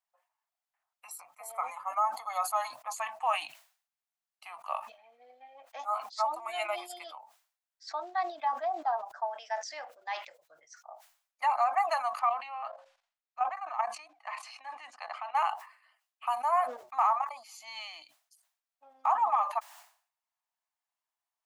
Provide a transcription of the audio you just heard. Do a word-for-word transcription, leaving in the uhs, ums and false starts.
ですですかね。なんていうか野菜野菜っぽいっていうか、えー、えなんとも言えないですけど。そんなにラベンダーの香りが強くないってことですか？いや、ラベンダーの香りはラベンダーの味味なんていうんですかね。花花、うん、まあ甘いし、アロマは多分